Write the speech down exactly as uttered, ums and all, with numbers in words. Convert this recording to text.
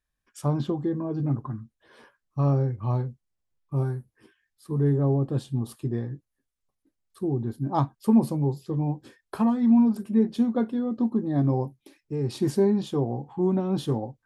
山椒系の味なのかな。はい、はい、はい。それが私も好きで、そうですね。あ、そもそも、その、辛いもの好きで、中華系は特にあの、えー四川省、風南省、